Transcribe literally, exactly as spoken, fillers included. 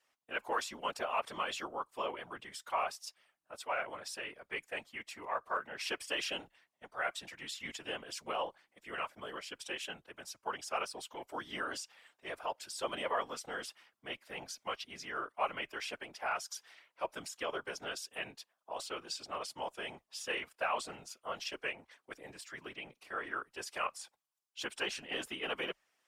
And of course, you want to optimize your workflow and reduce costs. That's why I want to say a big thank you to our partner ShipStation, and perhaps introduce you to them as well. If you're not familiar with ShipStation, they've been supporting Side Hustle School for years. They have helped so many of our listeners make things much easier, automate their shipping tasks, help them scale their business, and also, this is not a small thing, save thousands on shipping with industry-leading carrier discounts. ShipStation is the innovative